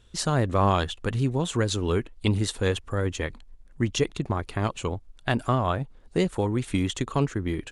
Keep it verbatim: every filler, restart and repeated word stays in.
This I advised, but he was resolute in his first project, rejected my counsel, and I, therefore, refused to contribute.